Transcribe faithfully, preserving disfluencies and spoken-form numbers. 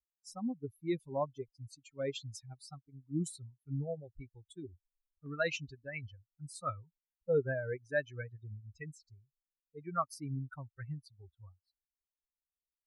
Some of the fearful objects and situations have something gruesome for normal people too, a relation to danger, and so, though they are exaggerated in intensity, they do not seem incomprehensible to us.